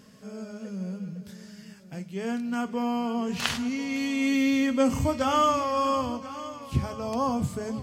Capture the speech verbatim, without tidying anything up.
اگر نباشی به خدا کلافه